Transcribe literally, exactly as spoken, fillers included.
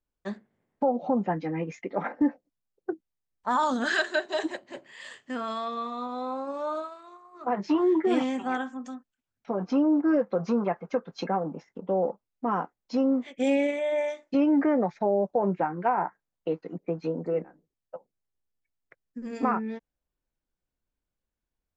あ本、本山じゃないですけど。あまあ、あ。神宮ええー、なと、るほど。そう、神宮と神社ってちょっと違うんですけど、まあ、神、ええ神宮の総本山が、えっと、伊勢神宮なんですけど、ー、うまあ、ーん。